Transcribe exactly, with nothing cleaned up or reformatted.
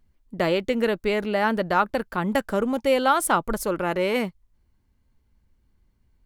டயட்டுங்கிற பேர்ல அந்த டாக்டர் கண்ட கருமத்தை எல்லாம் சாப்பிட சொல்றாரே.